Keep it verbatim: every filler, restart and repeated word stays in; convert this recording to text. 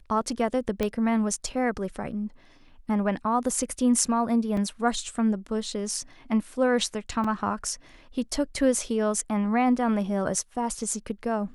Altogether, the baker man was terribly frightened, and when all the sixteen small Indians rushed from the bushes and flourished their tomahawks, he took to his heels and ran down the hill as fast as he could go.